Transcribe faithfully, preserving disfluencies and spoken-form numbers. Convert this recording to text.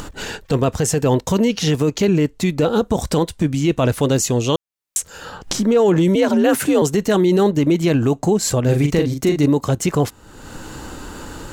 Dans ma précédente chronique, j'évoquais l'étude importante publiée par la Fondation Jean qui met en lumière l'influence déterminante des médias locaux sur la vitalité démocratique en France.